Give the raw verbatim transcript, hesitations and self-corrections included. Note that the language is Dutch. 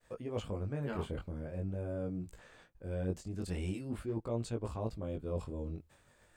je was gewoon een manager, ja. zeg maar. En um, uh, het is niet dat we heel veel kansen hebben gehad, maar je hebt wel gewoon